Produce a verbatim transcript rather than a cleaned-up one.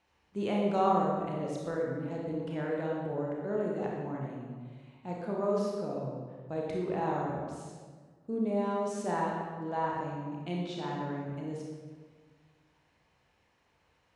The Angarum and its burden had been carried on board early that morning at Korosko by two Arabs, who now sat laughing and chattering in the